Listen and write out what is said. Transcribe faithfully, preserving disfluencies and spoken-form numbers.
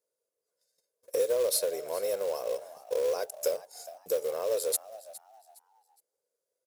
Era la cerimònia anual, l'acte de donar les